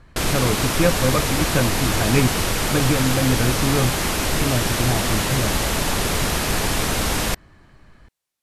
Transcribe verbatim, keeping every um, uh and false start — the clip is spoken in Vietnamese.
Trao đổi trực tiếp với bác sĩ Trần Thị Hải Linh, bệnh viện Bệnh nhiệt đới Trung ương. Xin mời chị Hải cùng theo dõi.